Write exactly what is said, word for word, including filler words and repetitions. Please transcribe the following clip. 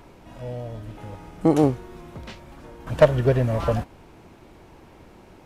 Oh gitu. Mm -mm. Ntar juga dia nelfon.